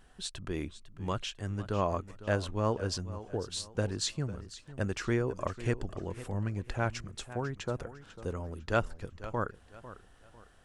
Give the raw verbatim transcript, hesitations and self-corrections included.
to be much in the dog as well as in the horse, that is human, and the trio are capable of forming attachments for each other that only death can part.